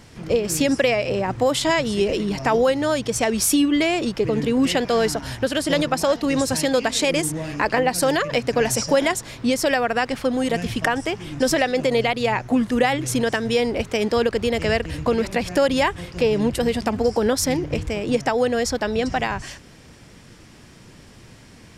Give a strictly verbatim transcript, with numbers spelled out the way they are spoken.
Eh, siempre eh, apoya y, y está bueno y que sea visible y que contribuya en todo eso. Nosotros el año pasado estuvimos haciendo talleres acá en la zona este, con las escuelas y eso la verdad que fue muy gratificante, no solamente en el área cultural, sino también este, en todo lo que tiene que ver con nuestra historia, que muchos de ellos tampoco conocen este, y está bueno eso también para...